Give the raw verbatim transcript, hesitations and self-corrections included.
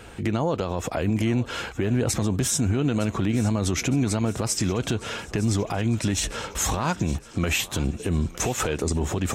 Genauer darauf eingehen, werden wir erstmal so ein bisschen hören, denn meine Kolleginnen haben mal so Stimmen gesammelt, was die Leute denn so eigentlich fragen möchten im Vorfeld, also bevor die